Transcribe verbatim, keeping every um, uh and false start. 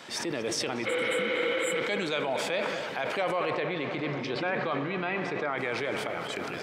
d'investir en éducation. Ce que nous avons fait, après avoir établi l'équilibre budgétaire, comme lui-même s'était engagé à le faire, M. le Président.